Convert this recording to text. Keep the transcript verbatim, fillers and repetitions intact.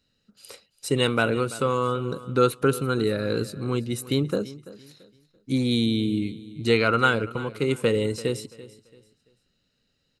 Sin embargo, son dos personalidades muy distintas y llegaron a ver como que diferencias